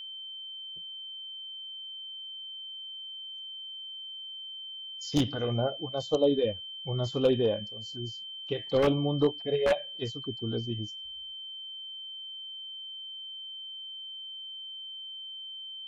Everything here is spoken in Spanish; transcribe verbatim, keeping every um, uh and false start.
Sí, pero una, una sola idea, una sola idea. Entonces, que todo el mundo crea eso que tú les dijiste.